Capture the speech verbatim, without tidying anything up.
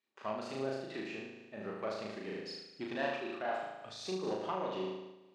promising restitution and requesting forgiveness. You can actually craft a single apology